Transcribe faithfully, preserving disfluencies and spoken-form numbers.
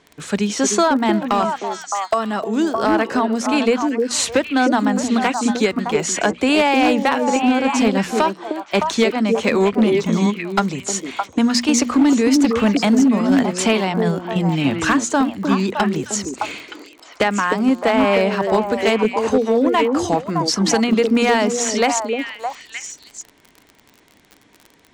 Fordi så sidder man og ånder ud, og der kommer måske lidt spyt med, når man sådan rigtig giver den gas. Og det er i hvert fald ikke noget, der taler for, at kirkerne kan åbne lige om lidt. Men måske så kunne man løse det på en anden måde, og det taler jeg med en præst om lige om lidt. Der er mange, der har brugt begrebet coronakroppen som sådan en lidt mere slask